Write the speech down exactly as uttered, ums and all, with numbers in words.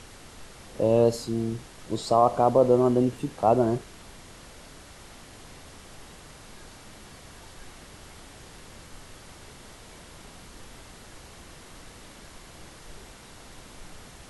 É, sim. O sal acaba dando uma danificada, né?